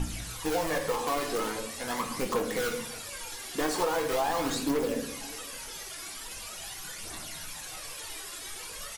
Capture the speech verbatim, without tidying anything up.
format the hard drive, and I'm gonna click OK. That's what I do. I always do that.